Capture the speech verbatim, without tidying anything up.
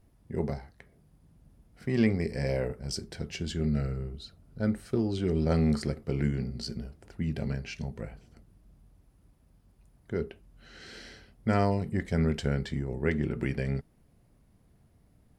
your back, feeling the air as it touches your nose and fills your lungs like balloons in a three-dimensional breath. Good. Now you can return to your regular breathing.